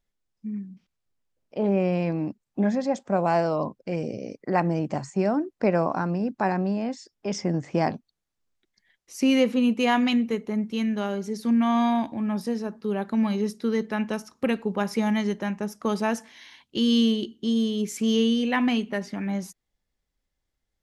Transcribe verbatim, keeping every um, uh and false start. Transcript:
Mm. Em, no sé si has probado eh, la meditación, pero a mí, para mí es esencial. Sí, definitivamente te entiendo. A veces uno, uno se satura, como dices tú, de tantas preocupaciones, de tantas cosas. Y, y sí, la meditación es